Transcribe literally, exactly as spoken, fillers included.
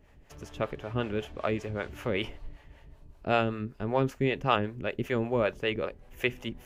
just chuck it to one hundred, but I usually have it at three. Um, and one screen at a time, like if you're on Word, say you got like fifty,